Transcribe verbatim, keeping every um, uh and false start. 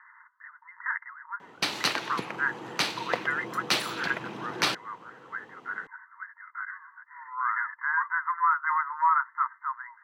Bear with me a second. We want to see the problem that going very quickly on that. That's where I'm doing well. This is the way to do it better. This is the way to do it better. There's a lot, there was a lot of stuff still being